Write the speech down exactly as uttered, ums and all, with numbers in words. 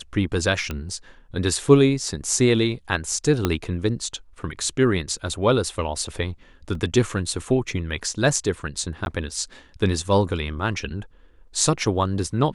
prepossessions and is fully, sincerely, and steadily convinced, from experience as well as philosophy, that the difference of fortune makes less difference in happiness than is vulgarly imagined, such a one does not